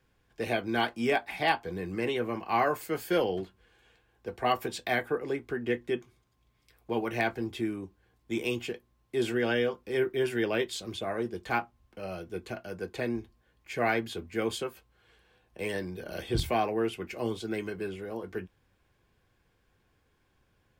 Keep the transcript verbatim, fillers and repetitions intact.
that have not yet happened, and many of them are fulfilled. The prophets accurately predicted what would happen to the ancient Israel Israelites. I'm sorry, the top, uh, the t- uh, the ten tribes of Joseph and uh, his followers, which owns the name of Israel. It pre-